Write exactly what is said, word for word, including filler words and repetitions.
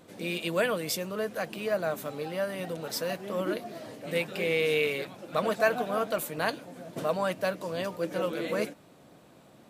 Y, y bueno, diciéndole aquí a la familia de don Mercedes Torres de que vamos a estar con ellos hasta el final, vamos a estar con ellos, cueste lo que cueste.